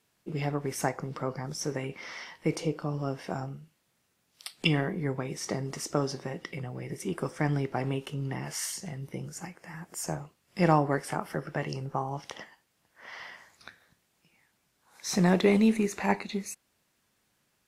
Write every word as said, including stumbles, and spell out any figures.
we have a recycling program, so they they take all of um, your your waste and dispose of it in a way that's eco-friendly by making nests and things like that. So it all works out for everybody involved. So now, do any of these packages